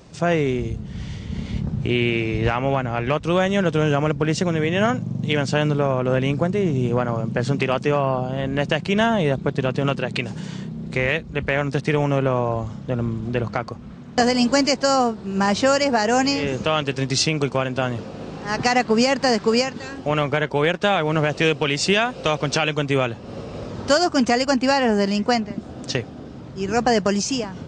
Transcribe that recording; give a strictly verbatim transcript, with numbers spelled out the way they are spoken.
Y, y llamamos bueno, al otro dueño, el otro dueño llamó a la policía cuando vinieron, iban saliendo los, los delincuentes y bueno, empezó un tiroteo en esta esquina y después tiroteo en otra esquina, que le pegaron tres tiros a uno de los, de los, de los cacos. ¿Los delincuentes todos mayores, varones? Sí, todos entre treinta y cinco y cuarenta años. ¿A cara cubierta, descubierta? Uno con cara cubierta, algunos vestidos de policía, todos con chaleco antibales. ¿Todos con chaleco antibales los delincuentes? Sí. ¿Y ropa de policía?